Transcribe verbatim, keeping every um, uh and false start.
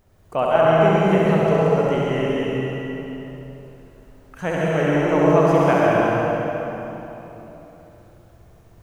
ก่อนหน้านี้ก็ยังเห็นทำตัวปกติดีใครจะไปรู้เราความคิดแบบนั้น